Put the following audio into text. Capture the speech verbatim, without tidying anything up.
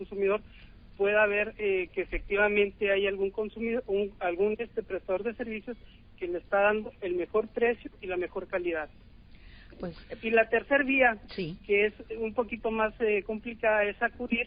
consumidor, pueda ver eh, que efectivamente hay algún consumidor, un, algún este prestador de servicios que le está dando el mejor precio y la mejor calidad. Pues, y la tercera vía, sí, que es un poquito más eh, complicada, es acudir